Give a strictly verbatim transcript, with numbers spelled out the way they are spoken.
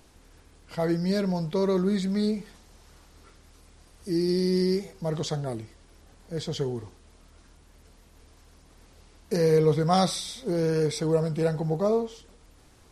Javimier, Montoro, Luismi y Marco Sangali, eso seguro. Eh, los demás eh, seguramente irán convocados